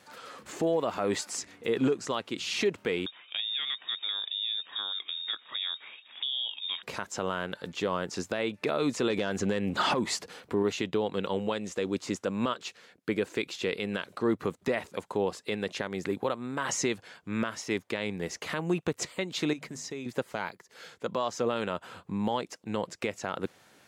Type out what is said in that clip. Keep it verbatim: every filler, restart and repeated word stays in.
For the hosts, it looks like it should be Catalan Giants as they go to Legans and then host Borussia Dortmund on Wednesday, which is the much bigger fixture in that group of death, of course, in the Champions League. What a massive, massive game this. Can we potentially conceive the fact that Barcelona might not get out of the